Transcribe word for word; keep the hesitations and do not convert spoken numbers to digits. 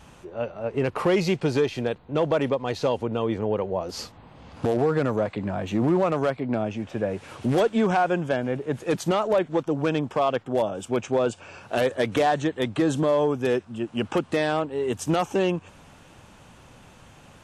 uh, in a crazy position that nobody but myself would know even what it was. Well, we're going to recognize you. We want to recognize you today. What you have invented, it's, it's not like what the winning product was, which was a, a gadget, a gizmo that you, you put down. It's nothing